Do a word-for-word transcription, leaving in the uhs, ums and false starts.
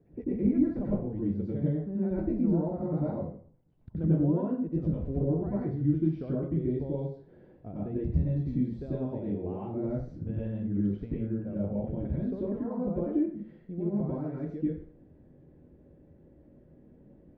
Here's a couple of reasons, okay? And I think these are all kind of valid. Number one, it's an affordable price. Usually Sharpie baseballs, uh, they tend to sell a lot less than your standard uh, ballpoint pen. So if you're on a budget, you want to buy a nice gift